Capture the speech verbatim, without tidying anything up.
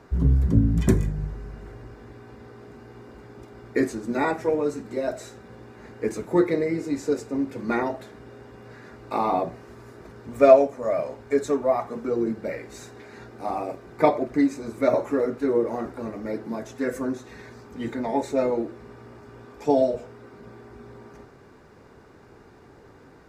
It's as natural as it gets. It's a quick and easy system to mount. Uh, Velcro. It's a rockabilly base. A uh, couple pieces Velcro to it aren't going to make much difference. You can also pull